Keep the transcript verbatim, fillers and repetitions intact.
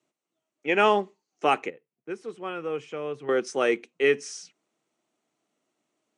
you know, fuck it. This was one of those shows where it's like, it's